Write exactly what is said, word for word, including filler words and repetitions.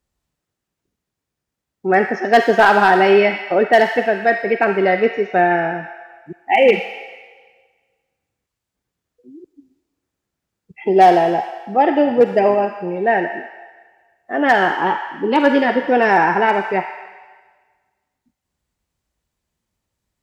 ما أنت شغّال تصعبها عليّا، فقُلت ألفّفك بقى أنت جيت عند لعبتي ف عيب. لا، لا، لأ، برضه بتدوّخني لا، لا، لأ، أنا أ اللعبة دي لعبتي وأنا هالاعبك فيها